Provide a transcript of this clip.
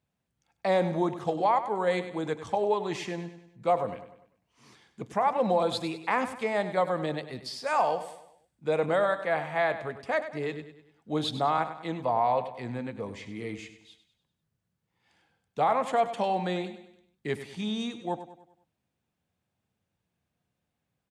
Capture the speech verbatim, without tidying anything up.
and would cooperate with a coalition government. The problem was the Afghan government itself that America had protected was not involved in the negotiations. Donald Trump told me if he were